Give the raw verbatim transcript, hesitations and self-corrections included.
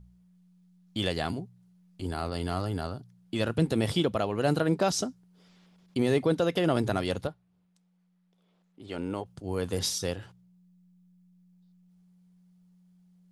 Y la llamo, y nada, y nada, y nada. Y de repente me giro para volver a entrar en casa y me doy cuenta de que hay una ventana abierta. Y yo, no puede ser.